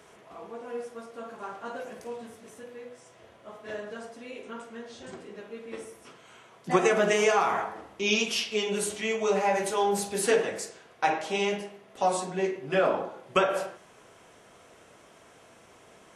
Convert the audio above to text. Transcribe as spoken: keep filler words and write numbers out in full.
Uh, what are you supposed to talk about? Other important specifics of the industry not mentioned in the previous... Whatever they are. Each industry will have its own specifics. I can't possibly know. But